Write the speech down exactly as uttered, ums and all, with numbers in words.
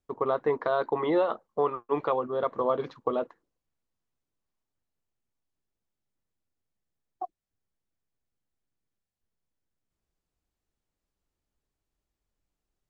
chocolate en cada comida o nunca volver a probar el chocolate.